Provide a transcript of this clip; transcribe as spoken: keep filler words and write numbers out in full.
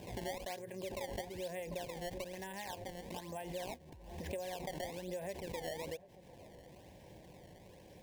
तो power button को press करके जो है एक बार ऑन कर लेना है आपका अपना मोबाइल जो है। इसके बाद आपका प्रॉब्लम जो है ठीक हो जाएगा।